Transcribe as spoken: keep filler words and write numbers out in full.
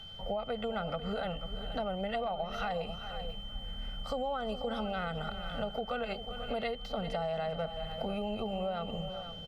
กูว่าไปดูหนังกับเพื่อนแต่มันไม่ได้บอกว่าใครคือเมื่อวานนี้กูทำงานอะแล้วกูก็เลยไม่ได้สนใจอะไรแบบกูยุ่งๆด้วยอะ